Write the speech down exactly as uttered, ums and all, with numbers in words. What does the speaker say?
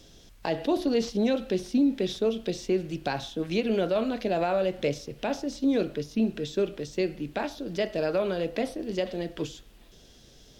Al posto del signor Pessin Pesor Pesser di Passo vi era una donna che lavava le pesse. Passa il signor Pessin Pesor Pesser di Passo, getta la donna le pesse e le getta nel posso.